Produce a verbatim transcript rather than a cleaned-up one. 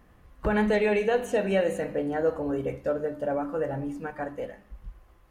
Con anterioridad se había desempeñado como director del trabajo de la misma cartera.